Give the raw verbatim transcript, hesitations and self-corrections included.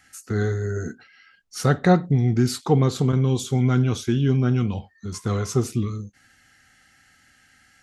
Este, saca un disco más o menos un año sí y un año no. Este, a veces lo-